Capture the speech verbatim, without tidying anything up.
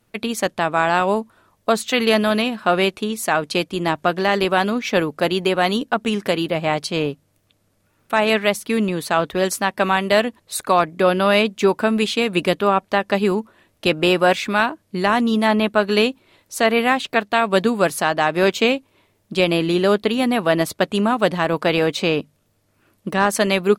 વહીવટી સત્તાવાળાઓ ઓસ્ટ્રેલિયનોને હવેથી સાવચેતીના પગલાં લેવાનું શરૂ કરી દેવાની અપીલ કરી રહ્યા છે. Fire rescue new south વેલ્સના commander Scott ડોનોએ જોખમ વિશે વિગતો આપતા કહ્યું કે બે વર્ષમાં લા નીનાને પગલે સરેરાશ કરતાં વધુ વરસાદ આવ્યો છે, જેણે લીલોતરી અને વનસ્પતિમાં વધારો કર્યો છે. ઘાસ અને વૃક્ષ